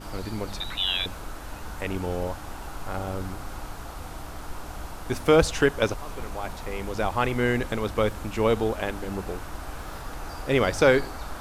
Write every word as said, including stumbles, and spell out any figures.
I didn't want to anymore. Um, this first trip as a husband and wife team was our honeymoon, and it was both enjoyable and memorable. Anyway, so